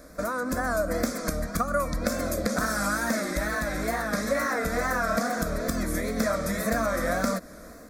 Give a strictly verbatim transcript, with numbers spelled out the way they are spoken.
andare coro ai ai ai ai ai figlio di Troia.